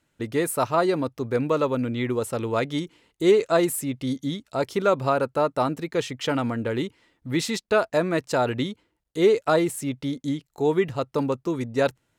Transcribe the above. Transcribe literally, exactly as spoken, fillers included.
ಗೆ ಸಹಾಯ ಮತ್ತು ಬೆಂಬಲವನ್ನು ನೀಡುವ ಸಲುವಾಗಿ ಎಐಸಿಟಿಇ ಅಖಿಲ ಭಾರತ ತಾಂತ್ರಿಕ ಶಿಕ್ಷಣ ಮಂಡಳಿ ವಿಶಿಷ್ಟ ಎಂಎಚ್ಆರ್ಡಿ ಎಐಸಿಟಿಇ ಕೋವಿಡ್ ಹತ್ತೊಂಬತ್ತು ವಿದ್ಯಾರ್ಥಿ